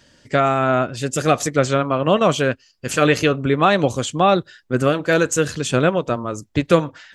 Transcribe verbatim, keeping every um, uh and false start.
שצריך להפסיק לשלם ארנונה, או שאפשר לחיות בלי מים או חשמל, ודברים כאלה צריך לשלם אותם, אז פתאום